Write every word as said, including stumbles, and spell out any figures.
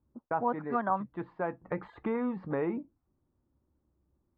What's going on? She just said, excuse me.